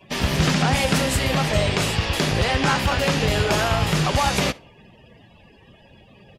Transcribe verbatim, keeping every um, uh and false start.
I hate to see my face in my fucking mirror. I want to